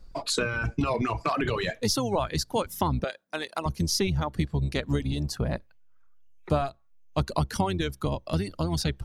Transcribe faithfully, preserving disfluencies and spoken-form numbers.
But, uh, no, no, not on a go yet. It's all right. It's quite fun, but and, it, and I can see how people can get really into it. But I, I kind of got, I, didn't, I don't want to say